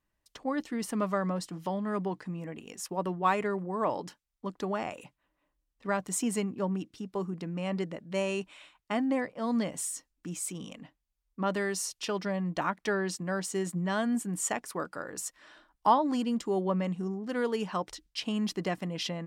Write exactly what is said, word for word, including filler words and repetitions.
tore through some of our most vulnerable communities while the wider world looked away. Throughout the season, you'll meet people who demanded that they and their illness be seen. Mothers, children, doctors, nurses, nuns, and sex workers, all leading to a woman who literally helped change the definition